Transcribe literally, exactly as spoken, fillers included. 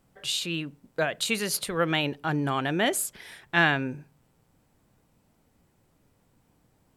She uh, chooses to remain anonymous. Um,